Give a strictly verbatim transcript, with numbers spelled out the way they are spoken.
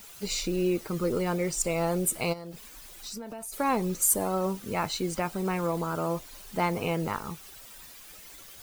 she completely understands, and she's my best friend. So yeah, she's definitely my role model then and now.